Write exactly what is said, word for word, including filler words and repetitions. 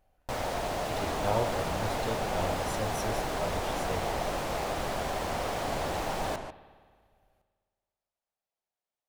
It is now administered by the Census College Service.